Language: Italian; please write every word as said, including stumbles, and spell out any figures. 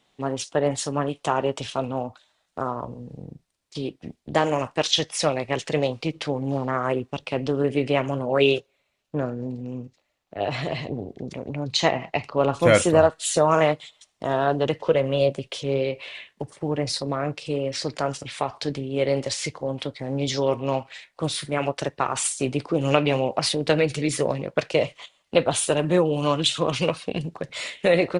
ma le esperienze umanitarie ti fanno, ehm, ti danno una percezione che altrimenti tu non hai, perché dove viviamo noi non, eh, non c'è. Ecco, la Certo. considerazione, eh, delle cure mediche, oppure insomma anche soltanto il fatto di rendersi conto che ogni giorno consumiamo tre pasti di cui non abbiamo assolutamente bisogno, perché ne basterebbe uno al giorno comunque. Noi ne